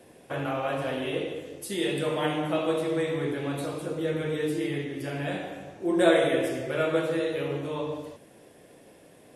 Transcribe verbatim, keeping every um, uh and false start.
નાવા જઈએ છીએ જો પાણી ખાબોચી વહી હોય તેમાં છપછપિયા કરીએ છીએ એકબીજાને ઉડાડીએ છીએ બરાબર છે એવું તો